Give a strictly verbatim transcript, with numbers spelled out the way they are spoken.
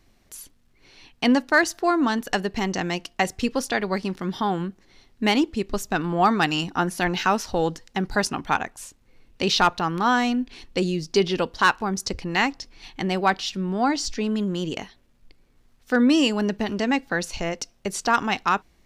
In the first four months of the pandemic, as people started working from home, many people spent more money on certain household and personal products. They shopped online, they used digital platforms to connect, and they watched more streaming media. For me, when the pandemic first hit, it stopped my op-